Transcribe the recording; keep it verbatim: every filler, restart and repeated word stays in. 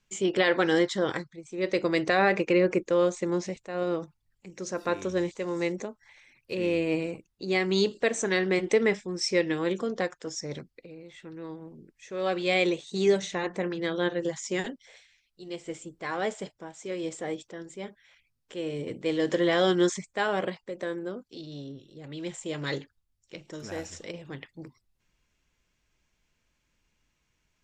Sí, claro, bueno, de hecho al principio te comentaba que creo que todos hemos estado en tus zapatos Sí, en este momento. sí, Eh, y a mí personalmente me funcionó el contacto cero. Eh, yo no, yo había elegido ya terminar la relación y necesitaba ese espacio y esa distancia que del otro lado no se estaba respetando y, y a mí me hacía mal. claro. Entonces, eh, bueno,